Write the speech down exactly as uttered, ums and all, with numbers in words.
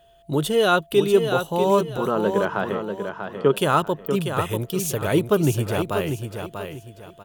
मुझे आपके लिए बहुत बुरा लग रहा है क्योंकि आप अपनी बहन की सगाई पर नहीं जा पाए।